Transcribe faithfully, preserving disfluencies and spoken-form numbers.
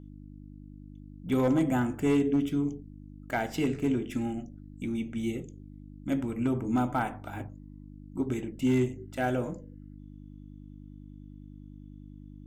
Jo me gang ke ducu kacel ki lucung i wi biye me but lobo mapat pat gubedo tye calo